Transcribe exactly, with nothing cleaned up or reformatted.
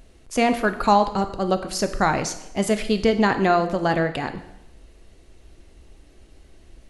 Sanford called up a look of surprise, as if he did not know the letter again.